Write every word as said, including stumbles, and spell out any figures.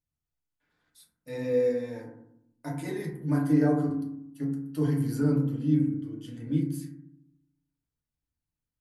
É, aquele material que eu que eu estou revisando do livro, do, de limites,